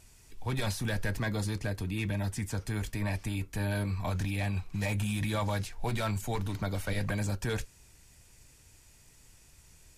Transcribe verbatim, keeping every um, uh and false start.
hogyan született meg az ötlet, hogy Ében a cica történetét Adrien megírja, vagy hogyan fordult meg a fejedben ez a történet?